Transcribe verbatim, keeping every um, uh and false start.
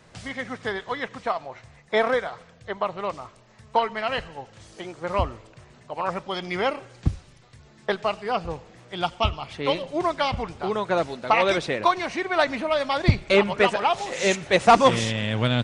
Fíjense ustedes, hoy escuchamos Herrera en Barcelona, Colmenarejo en Ferrol. Como no se pueden ni ver, el partidazo en Las Palmas. Sí. Todo, uno en cada punta. Uno en cada punta, como debe ser. ¿Para qué coño sirve la emisora de Madrid? Empeza ¿La volamos? Empezamos. Eh, bueno.